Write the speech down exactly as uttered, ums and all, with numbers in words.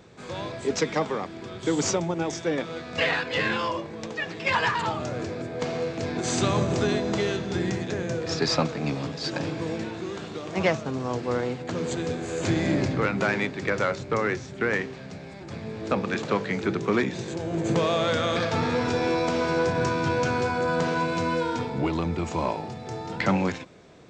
It's a cover-up. There was someone else there. Damn you! Just get out! There's something in the air. Is there something you want to say? I guess I'm a little worried. You and I need to get our stories straight. Somebody's talking to the police. Willem Dafoe. Come with